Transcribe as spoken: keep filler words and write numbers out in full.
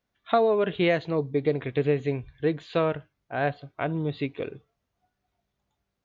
However, he has now begun criticizing Riggsor as unmusical.